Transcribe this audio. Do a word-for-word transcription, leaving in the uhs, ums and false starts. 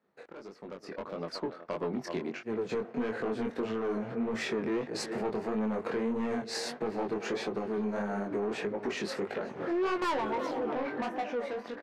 Prezes Fundacji Okno na Wschód Paweł Mickiewicz. Wielodzietnych rodzin, którzy musieli z powodu wojny na Ukrainie, z powodu prześladowań na Białorusi opuścić swój kraj. No, mała ma starszą siostrę.